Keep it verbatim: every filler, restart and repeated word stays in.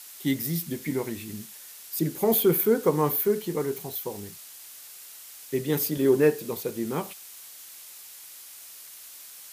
qui existe depuis l'origine, s'il prend ce feu comme un feu qui va le transformer, eh bien, s'il est honnête dans sa démarche,